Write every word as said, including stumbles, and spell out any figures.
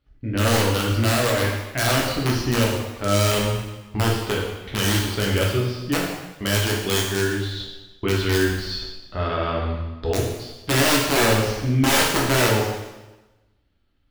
No, that is not right. Alex with a steal. Um, most of it. Can I use the same guesses? Yeah. Magic, Lakers, Wizards, um, Bulls. The answer is not the Bulls.